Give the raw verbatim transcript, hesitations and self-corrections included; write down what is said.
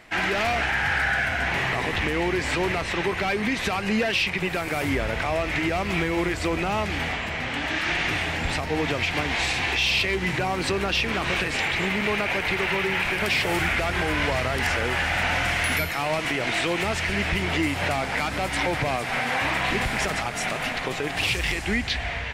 ნახოთ მეორე ზონას როგორ გაივლის, ძალიან შიგნიდან გაიარა კავანდიამ მეორე ზონა. საბოლოო ჯამში მაინც შევიდა ამ ზონაში, ნახოთ ეს რთული მონაკვეთი როგორი იქნება, შორიდან მოუარა ისევ. იგა კავანდიამ ზონას კლიპინგი და გადაწყობა კლიპინგსაც აცდა თითქოს ერთი შეხედვით.